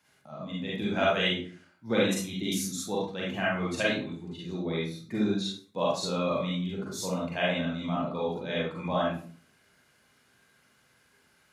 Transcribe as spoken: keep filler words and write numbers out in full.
Uh, I mean, they do have a relatively decent squad that they can rotate with, which is always good. But uh, I mean, you look at Son and Kane and the amount of goals that they have combined.